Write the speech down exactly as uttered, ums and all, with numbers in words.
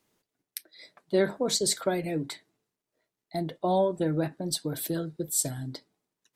Their horses cried out, and all their weapons were filled with sand.